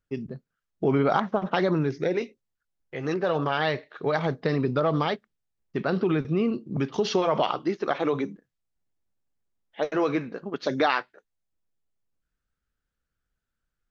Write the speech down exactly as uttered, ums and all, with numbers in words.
جدا. وبيبقى احسن حاجه بالنسبه لي ان انت لو معاك واحد تاني بيتدرب معاك، تبقى انتوا الاثنين بتخشوا ورا بعض، دي تبقى حلوه جدا، حلوه جدا وبتشجعك.